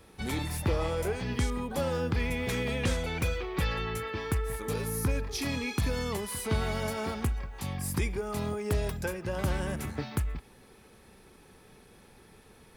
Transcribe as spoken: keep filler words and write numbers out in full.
Миль стара ljubavi, sve se čini kao san, stigao je taj dan.